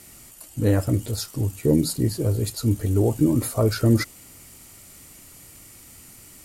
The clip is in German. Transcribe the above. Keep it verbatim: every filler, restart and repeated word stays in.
Während des Studiums ließ er sich zum Piloten und Fallschirmspringer ausbilden.